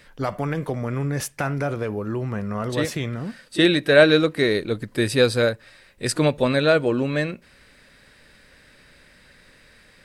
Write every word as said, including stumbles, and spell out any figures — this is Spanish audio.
la ponen como en un estándar de volumen o algo sí. así, ¿no? Sí, literal, es lo que, lo que te decía, o sea, es como ponerla al volumen